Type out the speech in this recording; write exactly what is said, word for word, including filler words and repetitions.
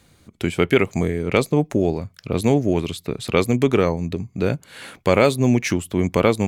То есть, во-первых, мы разного пола, разного возраста, с разным бэкграундом, да, по-разному чувствуем, по-разному